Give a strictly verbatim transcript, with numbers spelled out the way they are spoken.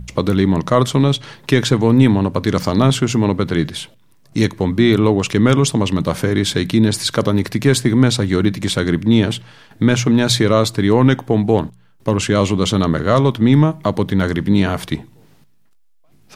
Παντελεήμων Κάρτσονας και εξεβονίμων ο πατήρ Αθανάσιος Ημονοπετρίτης. Η εκπομπή «Λόγος και μέλος» θα μας μεταφέρει σε εκείνες τις κατανυκτικές στιγμές αγιορείτικης αγρυπνίας μέσω μιας σειράς τριών εκπομπών, παρουσιάζοντας ένα μεγάλο τμήμα από την αγρυπνία αυτή.